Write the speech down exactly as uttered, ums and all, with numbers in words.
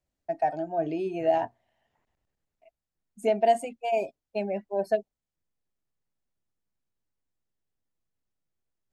la carne molida. Siempre así que, que mi esposo,